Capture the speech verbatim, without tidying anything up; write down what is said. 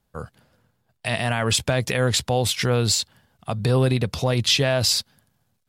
And I respect Erik Spoelstra's ability to play chess,